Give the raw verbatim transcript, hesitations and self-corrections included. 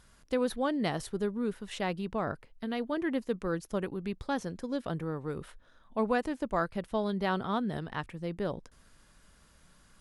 There was one nest with a roof of shaggy bark, and I wondered if the birds thought it would be pleasant to live under a roof, or whether the bark had fallen down on them after they built.